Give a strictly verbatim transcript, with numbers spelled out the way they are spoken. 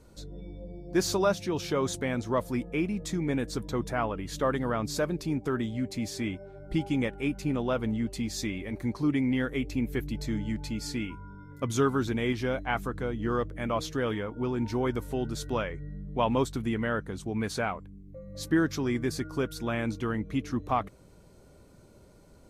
This celestial show spans roughly eighty-two minutes of totality, starting around seventeen thirty U T C, peaking at eighteen eleven U T C and concluding near eighteen fifty-two U T C. Observers in Asia, Africa, Europe, and Australia will enjoy the full display, while most of the Americas will miss out. Spiritually, this eclipse lands during Pitru Pakha